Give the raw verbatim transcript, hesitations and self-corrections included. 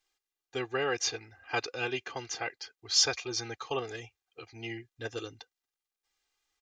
The Raritan had early contact with settlers in the colony of New Netherland.